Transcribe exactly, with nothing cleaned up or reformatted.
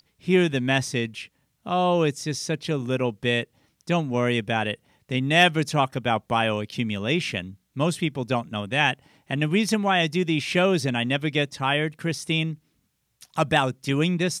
hear the message, oh, it's just such a little bit, don't worry about it. They never talk about bioaccumulation. Most people don't know that. And the reason why I do these shows and I never get tired, Christine, about doing this